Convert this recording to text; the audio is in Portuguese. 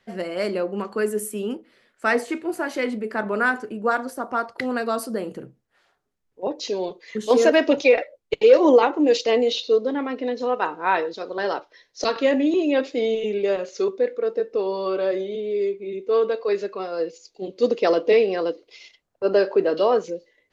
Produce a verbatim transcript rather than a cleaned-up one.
velha, alguma coisa assim, faz tipo um sachê de bicarbonato e guarda o sapato com o negócio dentro. Ótimo. O Bom cheiro... saber, porque eu lavo meus tênis tudo na máquina de lavar. Ah, eu jogo lá e lavo. Só que a minha filha, super protetora e, e toda coisa com, as, com tudo que ela tem, ela toda cuidadosa,